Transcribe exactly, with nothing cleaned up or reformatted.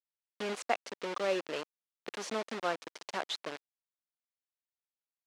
He inspected them gravely, but was not invited to touch them.